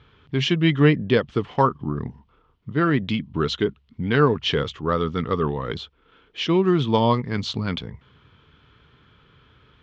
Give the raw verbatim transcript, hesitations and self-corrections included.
There should be great depth of heart room, very deep brisket, narrow chest rather than otherwise, shoulders long and slanting.